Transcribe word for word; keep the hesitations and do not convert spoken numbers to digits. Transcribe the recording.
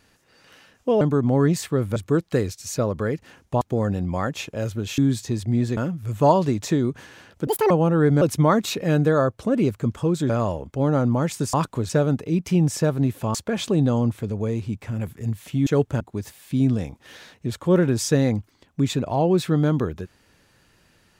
Well, remember Maurice Ravel's birthdays to celebrate. Bach born in March, as was used his music. Huh? Vivaldi, too. But this time I want to remember it's March, and there are plenty of composers. Born on March the seventh, eighteen seventy-five, especially known for the way he kind of infused Chopin with feeling. He was quoted as saying, "We should always remember that